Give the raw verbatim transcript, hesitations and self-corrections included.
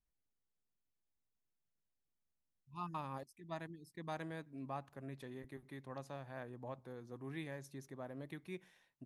हाँ हाँ हाँ, इसके बारे में इसके बारे में बात करनी चाहिए, क्योंकि थोड़ा सा है, ये बहुत ज़रूरी है इस चीज़ के बारे में, क्योंकि